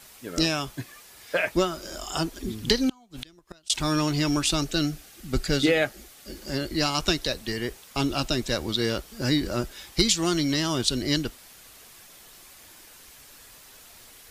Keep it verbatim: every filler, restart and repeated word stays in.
You know. Yeah. Well, I, didn't all the Democrats turn on him or something? Because yeah, uh, yeah, I think that did it. I, I think that was it. He uh, he's running now as an independent.